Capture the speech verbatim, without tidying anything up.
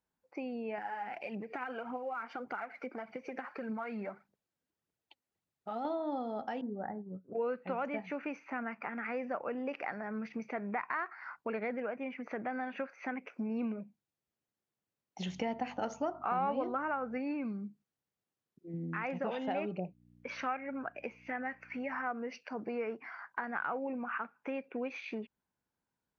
تي البتاع اللي هو عشان تعرفي تتنفّسي تحت المَيّة. آه، أيوه، أيوه، وتقعدي عرفتها. تشوفي السمك، أنا عايزة أقول لِك أنا مش مصدّقة ولغاية دلوقتي مش مصدّقة إن أنا شُفت سمكة نيمو. أنتِ شُفتيها تحت أصلًا في آه المَيّة؟ والله العظيم. إمم، ده عايزة أقول تحفة أوي لِك ده. شرم السمك فيها مش طبيعي، أنا أول ما حطّيت وشّي